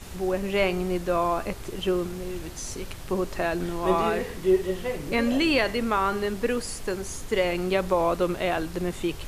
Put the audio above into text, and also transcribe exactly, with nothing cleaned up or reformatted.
på en regnig dag, ett rum med utsikt på Hotell Noir. Du, du, det en ledig man, en brusten sträng, jag bad om eld men fick